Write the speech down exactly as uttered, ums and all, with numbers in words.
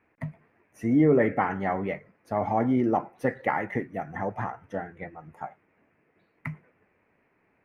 只要你扮有型，就可以立即解決人口膨脹嘅問題